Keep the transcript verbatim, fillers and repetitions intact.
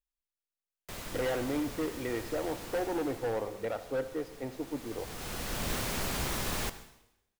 Realmente le deseamos todo lo mejor de las suertes en su futuro.